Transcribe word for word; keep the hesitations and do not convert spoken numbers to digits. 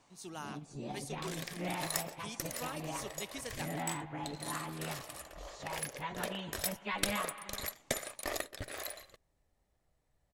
สุราไม่สูบบุหรี่ผีที่ร้ายที่สุดในคริสตจักร